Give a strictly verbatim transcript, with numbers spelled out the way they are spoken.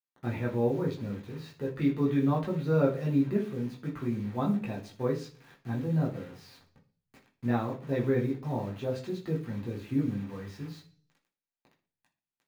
I have always noticed that people do not observe any difference between one cat's voice and another's. Now, they really are just as different as human voices.